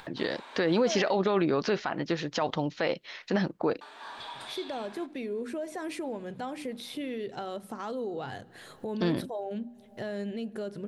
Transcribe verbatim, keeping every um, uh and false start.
感觉。对，因为其实欧洲旅游最烦的就是交通费，真的很贵。是的，就比如说像是我们当时去呃法鲁玩，我们从、嗯、呃那个怎么